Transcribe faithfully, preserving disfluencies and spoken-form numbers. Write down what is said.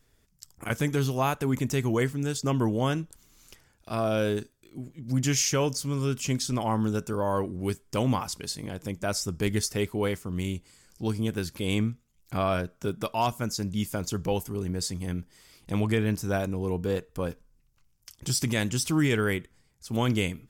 I think there's a lot that we can take away from this. Number one, uh, we just showed some of the chinks in the armor that there are with Domas missing. I think that's the biggest takeaway for me looking at this game. Uh, the, the offense and defense are both really missing him, and we'll get into that in a little bit. But just again, just to reiterate, it's one game.